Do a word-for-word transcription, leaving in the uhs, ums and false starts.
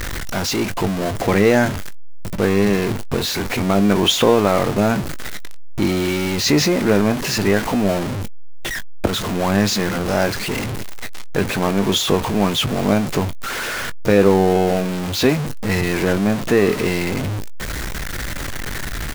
así como Corea. Fue pues el que más me gustó, la verdad. Y sí, sí, realmente sería como pues como ese, ¿verdad? El que, el que más me gustó como en su momento. Pero sí, eh, realmente eh,